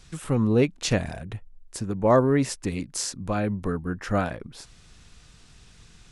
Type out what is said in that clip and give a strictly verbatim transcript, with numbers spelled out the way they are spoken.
from Lake Chad to the Barbary States by Berber tribes.